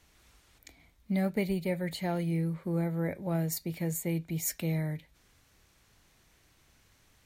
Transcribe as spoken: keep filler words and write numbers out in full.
Nobody'd ever tell you, whoever it was, because they'd be scared.